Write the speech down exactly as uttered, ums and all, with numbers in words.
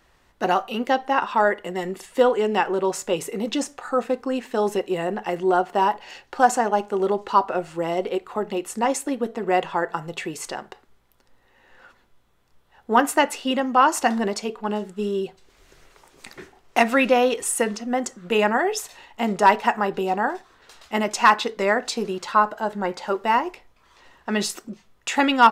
But I'll ink up that heart and then fill in that little space, and it just perfectly fills it in. I love that. Plus I like the little pop of red. It coordinates nicely with the red heart on the tree stump. Once that's heat embossed, I'm going to take one of the Everyday Sentiment banners and die cut my banner and attach it there to the top of my tote bag. I'm just trimming off